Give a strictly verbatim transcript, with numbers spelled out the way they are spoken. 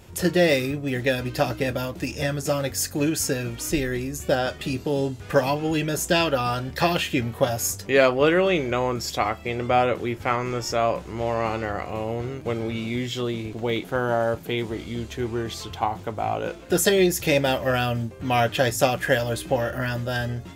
Today we are going to be talking about the Amazon exclusive series that people probably missed out on, Costume Quest. Yeah, literally no one's talking about it. We found this out more on our own when we usually wait for our favorite YouTubers to talk about it. The series came out around March. I saw trailers for it around then.